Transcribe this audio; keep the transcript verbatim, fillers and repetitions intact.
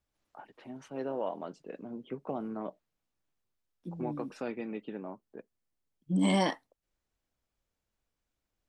あれ天才だわ、マジで。なんかよくあんな細かく再現できるなって。うん、ね